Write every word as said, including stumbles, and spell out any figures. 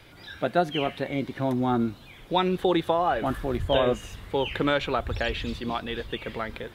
But it does go up to Anticon one. one forty-five. one forty-five. For commercial applications, you might need a thicker blanket.